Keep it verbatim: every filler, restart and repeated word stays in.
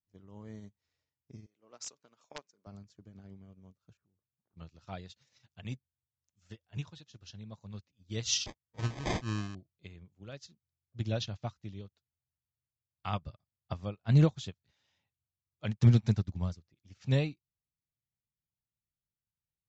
ולא לא לעשות הנחות, זה בלנס שבעיניי הוא מאוד מאוד חשוב. זאת אומרת, לך יש, אני, ואני חושב שבשנים האחרונות יש, ואולי בגלל שהפכתי להיות אבא, אבל אני לא חושב, אני תמיד נותן את הדוגמה הזאת. לפני